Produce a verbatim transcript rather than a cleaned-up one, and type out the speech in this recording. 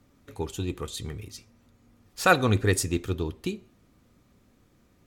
nel corso dei prossimi mesi. Salgono i prezzi dei prodotti,